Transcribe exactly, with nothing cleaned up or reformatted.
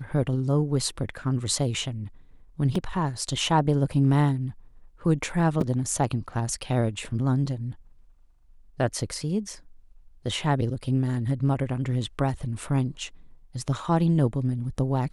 heard a low-whispered conversation when he passed a shabby-looking man who had travelled in a second-class carriage from London. "That succeeds?" the shabby-looking man had muttered under his breath in French, as the haughty nobleman with the wax